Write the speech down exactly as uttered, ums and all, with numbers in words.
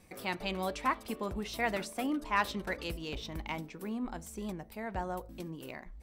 The campaign will attract people who share their same passion for aviation and dream of seeing the Paravello in the air.